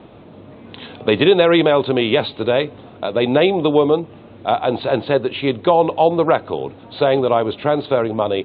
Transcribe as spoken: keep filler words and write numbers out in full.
They did in their email to me yesterday. Uh, they named the woman uh, and, and said that she had gone on the record saying that I was transferring money